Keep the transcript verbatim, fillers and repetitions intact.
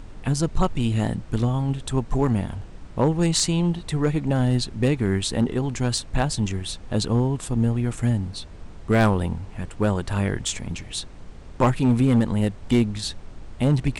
as a puppy had belonged to a poor man, always seemed to recognize beggars and ill-dressed passengers as old familiar friends, growling at well-attired strangers, barking vehemently at gigs, and becoming